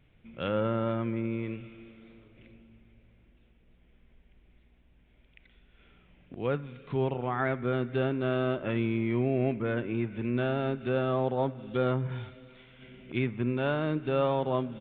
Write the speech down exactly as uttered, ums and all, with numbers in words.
آمين. واذكر عبدنا أيوب إذ نادى ربه إذ نادى ربه